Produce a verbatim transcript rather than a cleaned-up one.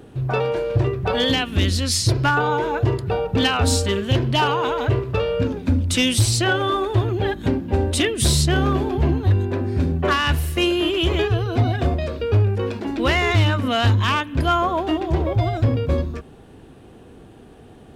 Love is a spark lost in the dark. Too soon, too soon, I feel wherever I go.